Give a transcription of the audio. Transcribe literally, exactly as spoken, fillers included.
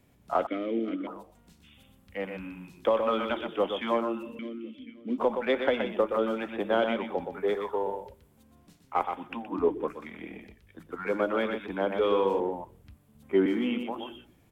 a cada uno en torno de una situación muy compleja y en torno de un escenario complejo a futuro, porque el problema no es el escenario que vivimos,